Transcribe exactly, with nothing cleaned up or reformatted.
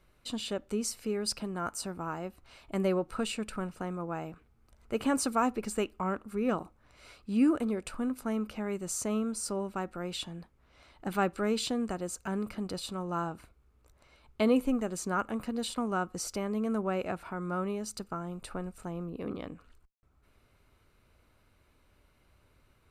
relationship, these fears cannot survive, and they will push your twin flame away. They can't survive because they aren't real. You and your twin flame carry the same soul vibration, a vibration that is unconditional love. Anything that is not unconditional love is standing in the way of harmonious divine twin flame union.